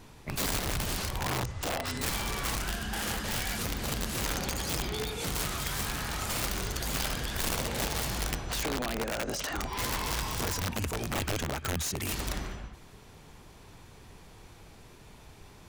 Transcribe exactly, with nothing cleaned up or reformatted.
just really want to get out of this town. Resident Evil, Welcome to Raccoon City.